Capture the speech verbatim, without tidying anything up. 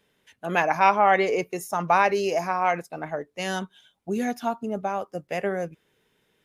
No matter how hard it, if it's somebody, how hard it's going to hurt them. We are talking about the better of you.